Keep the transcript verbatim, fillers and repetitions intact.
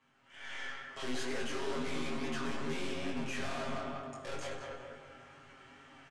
Please schedule a meeting between me and John.